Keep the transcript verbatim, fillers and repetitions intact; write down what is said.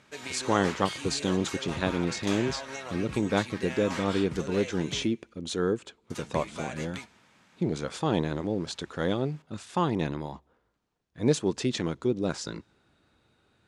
The squire dropped the stones which he had in his hands, and looking back at the dead body of the belligerent sheep, observed, with a thoughtful air, "He was a fine animal, Mister Crayon, a fine animal, and this will teach him a good lesson."